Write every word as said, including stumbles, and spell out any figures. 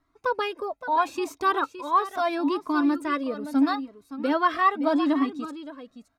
तपाईँको अशिष्ट र असहयोगी कर्मचारीहरूसँग व्यवहार गरिरहेकी छु।